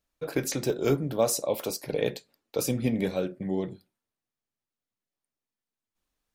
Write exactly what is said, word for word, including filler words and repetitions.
kritzelte irgendwas auf das Gerät, das ihm hingehalten wurde.